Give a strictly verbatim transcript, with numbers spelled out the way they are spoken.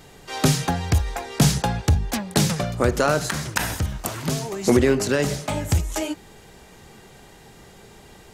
Right, Dad. What are we doing today?